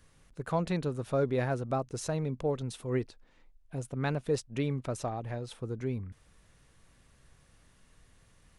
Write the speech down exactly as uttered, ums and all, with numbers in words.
The content of the phobia has about the same importance for it as the manifest dream facade has for the dream.